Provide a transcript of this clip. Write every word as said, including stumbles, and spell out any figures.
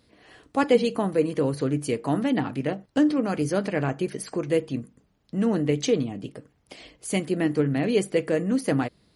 Poate fi convenită o soluție convenabilă într-un orizont relativ scurt de timp, nu în decenii adică. Sentimentul meu este că nu se mai